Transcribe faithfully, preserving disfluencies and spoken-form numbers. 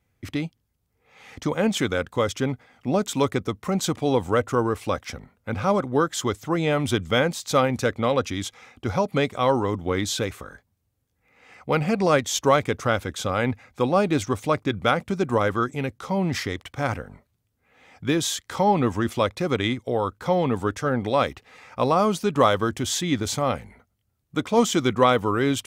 Safety? To answer that question, let's look at the principle of retroreflection and how it works with three M's advanced sign technologies to help make our roadways safer. When headlights strike a traffic sign, the light is reflected back to the driver in a cone-shaped pattern. This cone of reflectivity, or cone of returned light, allows the driver to see the sign. The closer the driver is